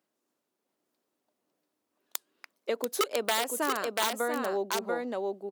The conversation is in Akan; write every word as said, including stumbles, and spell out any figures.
Ekutu ebaasa a aber na wogu